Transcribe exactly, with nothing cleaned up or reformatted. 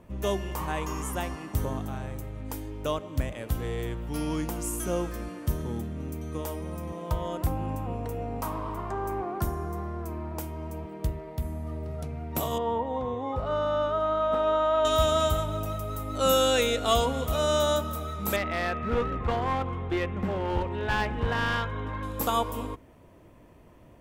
công thành danh thoại, đón mẹ về vui sống cùng con. Âu ơ ơi âu ơ, mẹ thương con biển hồ lai lang tóc